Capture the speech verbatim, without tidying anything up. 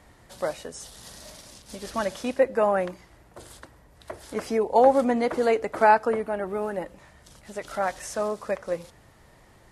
brushes. You just want to keep it going. If you over manipulate the crackle, you're going to ruin it because it cracks so quickly.